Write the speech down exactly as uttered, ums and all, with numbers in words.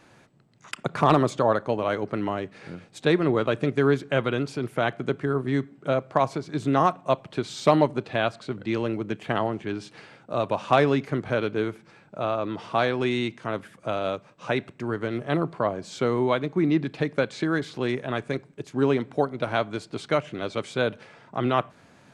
Economist article that I opened my yeah. statement with, I think there is evidence, in fact, that the peer review uh, process is not up to some of the tasks of dealing with the challenges of a highly competitive, um, highly kind of uh, hype-driven enterprise. So I think we need to take that seriously, and I think it's really important to have this discussion. As I've said, I'm not